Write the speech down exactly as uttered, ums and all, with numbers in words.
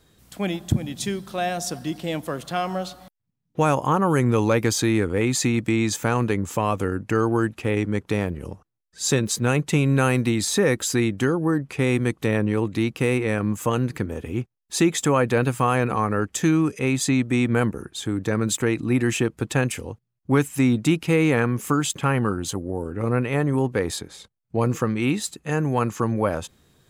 twenty twenty-two class of D C A M first-timers. While honoring the legacy of A C B's founding father, Durward K. McDaniel. Since nineteen ninety-six, the Durward K. McDaniel D K M Fund Committee seeks to identify and honor two A C B members who demonstrate leadership potential with the D K M First Timers Award on an annual basis, one from East and one from West.